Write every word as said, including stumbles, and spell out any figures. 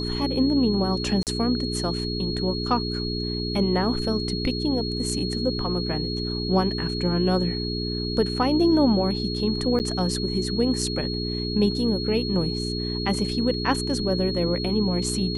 had in the meanwhile transformed itself into a cock, and now fell to picking up the seeds of the pomegranate one after another. But finding no more, he came towards us with his wings spread, making a great noise, as if he would ask us whether there were any more seed.